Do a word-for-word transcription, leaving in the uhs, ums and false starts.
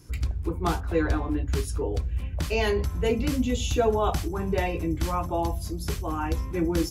with Montclair Elementary School. And they didn't just show up one day and drop off some supplies. There was